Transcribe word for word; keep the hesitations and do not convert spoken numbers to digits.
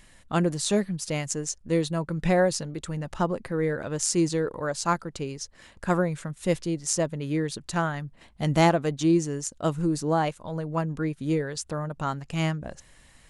Under the circumstances, there is no comparison between the public career of a Caesar or a Socrates, covering from fifty to seventy years of time, and that of a Jesus, of whose life only one brief year is thrown upon the canvas.